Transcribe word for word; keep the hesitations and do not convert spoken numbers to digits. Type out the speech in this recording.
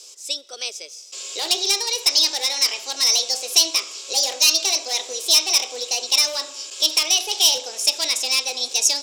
Cinco meses. Los legisladores también aprobaron una reforma a la Ley doscientos sesenta, Ley Orgánica del Poder Judicial de la República de Nicaragua, que establece que el Consejo Nacional de Administración